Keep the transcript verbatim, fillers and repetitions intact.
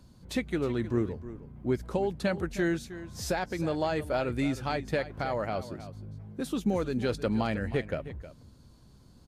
particularly brutal, with cold temperatures sapping the life out of these high-tech powerhouses. This was more than just a minor hiccup.